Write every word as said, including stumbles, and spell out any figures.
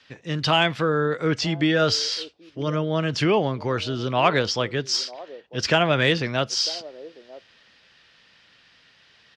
in time for O T B S one oh one and two oh one courses in August. Like it's, it's kind of amazing. That's,